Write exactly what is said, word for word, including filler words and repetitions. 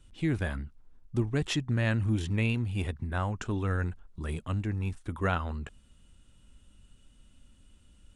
Here, then, the wretched man whose name he had now to learn lay underneath the ground,